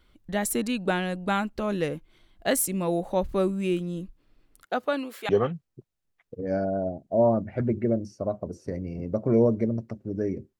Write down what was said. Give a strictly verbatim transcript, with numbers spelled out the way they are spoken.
Ɖaseɖigbalẽ gbãtɔ le esime wòxɔ ƒe wuienyi. eƒe nufiala يا اه بحب الجبن الصراحة، بس يعني باكل اللي هو الجبن التقليدية.